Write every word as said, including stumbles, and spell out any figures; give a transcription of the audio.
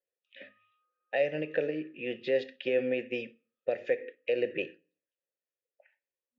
Ironically, you just gave me the perfect alibi.